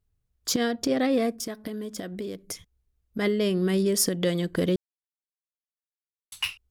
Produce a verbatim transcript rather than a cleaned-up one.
Ceng atira aye acaki me cabit maleng ma Yesu odonyo kwede